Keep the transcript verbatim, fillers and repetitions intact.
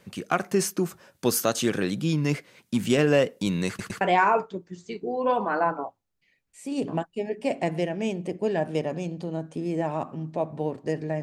artystów, postaci religijnych i wiele innych. Fare altro più sicuro, ma là no. Sì, ma anche perché è veramente, quella è veramente un'attività un po' borderline.